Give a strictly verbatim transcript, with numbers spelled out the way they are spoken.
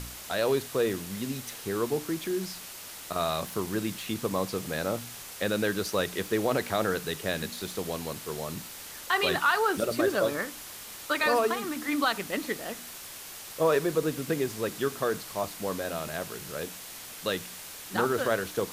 I always play really terrible creatures uh, for really cheap amounts of mana, and then they're just like, if they want to counter it, they can. It's just a one one for one. I mean, like, I was too though, Eric. Like, I was oh, playing you... the green black adventure deck. Oh, I mean, but like the thing is, like, your cards cost more mana on average, right? Like, Not Murderous the... Rider still